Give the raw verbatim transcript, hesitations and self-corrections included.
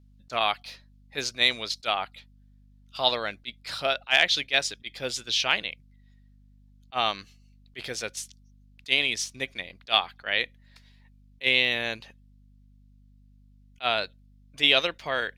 Doc. His name was Doc Halloran because I actually guess it because of The Shining. Um, because that's Danny's nickname, Doc, right? And uh, the other part